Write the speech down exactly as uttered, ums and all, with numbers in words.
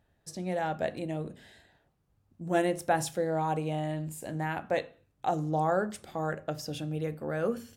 posting it up at, you know, when it's best for your audience and that. But a large part of social media growth